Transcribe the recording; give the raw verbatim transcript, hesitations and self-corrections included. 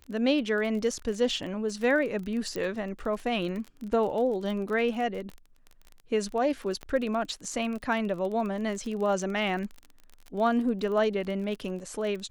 The major in disposition was very abusive and profane, though old and grey-headed. His wife was pretty much the same kind of a woman as he was a man, one who delighted in making the slaves